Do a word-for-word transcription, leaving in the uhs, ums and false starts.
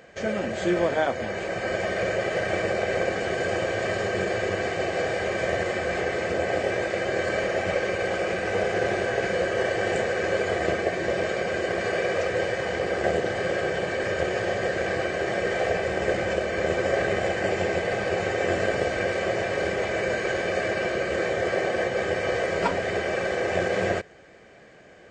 And see what happens.